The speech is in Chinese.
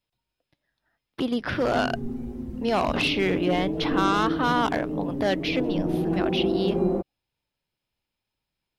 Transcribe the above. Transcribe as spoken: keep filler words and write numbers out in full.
毕利克庙是原察哈尔盟的知名寺庙之一。